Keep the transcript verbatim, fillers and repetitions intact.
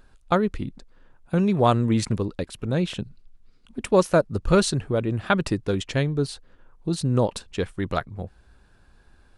I repeat, only one reasonable explanation, which was that the person who had inhabited those chambers was not Geoffrey Blackmore.